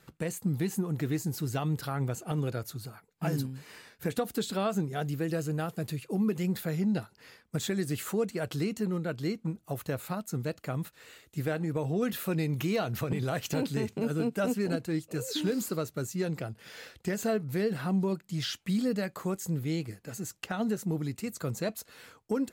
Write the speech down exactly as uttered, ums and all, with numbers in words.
bestem Wissen und Gewissen zusammentragen, was andere dazu sagen. Also, mhm. verstopfte Straßen, ja, die will der Senat natürlich unbedingt verhindern. Man stelle sich vor, die Athletinnen und Athleten auf der Fahrt zum Wettkampf, die werden überholt von den Gehern, von den Leichtathleten. Also das wäre natürlich das Schlimmste, was passieren kann. Deshalb will Hamburg die Spiele der kurzen Wege. Das ist Kern des Mobilitätskonzepts und